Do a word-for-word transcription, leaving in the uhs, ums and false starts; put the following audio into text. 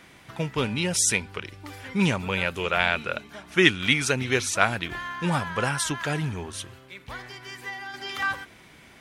Companhia sempre. Minha mãe adorada, feliz aniversário, um abraço carinhoso.